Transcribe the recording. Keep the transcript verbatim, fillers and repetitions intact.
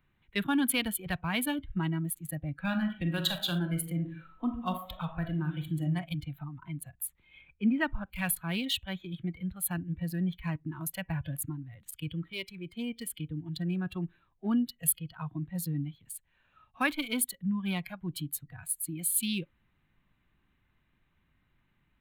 Wir freuen uns sehr, dass ihr dabei seid. Mein Name ist Isabel Körner, ich bin Wirtschaftsjournalistin und oft auch bei dem Nachrichtensender N T V im Einsatz. In dieser Podcast-Reihe spreche ich mit interessanten Persönlichkeiten aus der Bertelsmann-Welt. Es geht um Kreativität, es geht um Unternehmertum und es geht auch um Persönliches. Heute ist Nuria Kabuti zu Gast. Sie ist C E O